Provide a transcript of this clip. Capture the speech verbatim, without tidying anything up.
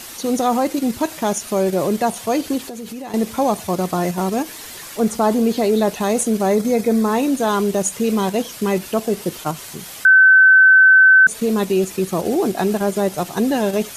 zu unserer heutigen Podcast-Folge. Und da freue ich mich, dass ich wieder eine Powerfrau dabei habe. Und zwar die Michaela Theissen, weil wir gemeinsam das Thema Recht mal doppelt betrachten. Das Thema D S G V O und andererseits auch andere Rechts